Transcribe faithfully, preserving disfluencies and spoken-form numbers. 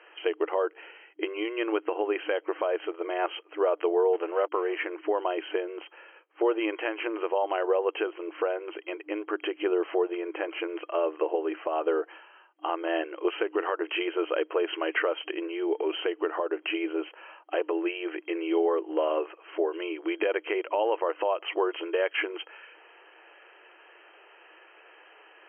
Sacred Heart, in union with the holy sacrifice of the Mass throughout the world, in reparation for my sins, for the intentions of all my relatives and friends, and in particular for the intentions of the Holy Father. Amen. O Sacred Heart of Jesus, I place my trust in you. O Sacred Heart of Jesus, I believe in your love for me. We dedicate all of our thoughts, words, and actions